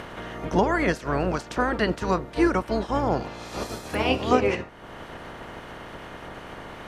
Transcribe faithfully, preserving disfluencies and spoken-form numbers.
Gloria's room was turned into a beautiful home. Thank Look. you.